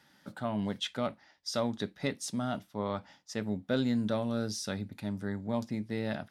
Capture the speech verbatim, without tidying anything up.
dot com, which got sold to PetSmart for several billion dollars. So he became very wealthy there.